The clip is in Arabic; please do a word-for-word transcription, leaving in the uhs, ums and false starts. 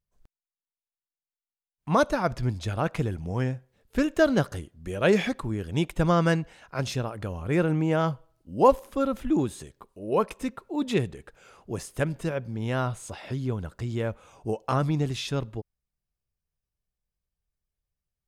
ما تعبت من جراكل الموية؟ فلتر نقي بيريحك ويغنيك تماما عن شراء قوارير المياه. وفر فلوسك ووقتك وجهدك واستمتع بمياه صحية ونقية وآمنة للشرب